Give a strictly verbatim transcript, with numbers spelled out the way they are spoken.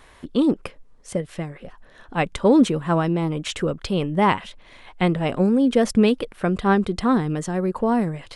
"Ink," said Feria. "I told you how I managed to obtain that, and I only just make it from time to time as I require it."